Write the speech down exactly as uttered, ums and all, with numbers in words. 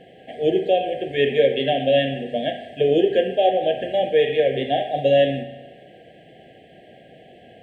ஒரு கால் மட்டும் போயிருக்கு அப்படின்னா ஐம்பதாயிரம் கொடுப்பாங்க. இல்லை ஒரு கண் பார்வை மட்டும்தான் போயிருக்கு அப்படின்னா ஐம்பதாயிரம்